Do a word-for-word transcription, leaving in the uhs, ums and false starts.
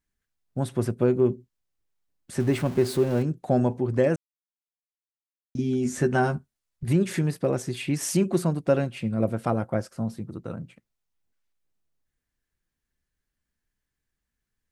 Vamos supor, você pega, você deixa uma pessoa em coma por dez e você dá vinte filmes para ela assistir, cinco são do Tarantino. Ela vai falar quais que são os cinco do Tarantino.